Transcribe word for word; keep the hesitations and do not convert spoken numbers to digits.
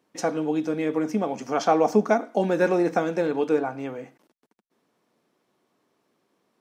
echarle un poquito de nieve por encima como si fuera sal o azúcar, o meterlo directamente en el bote de la nieve.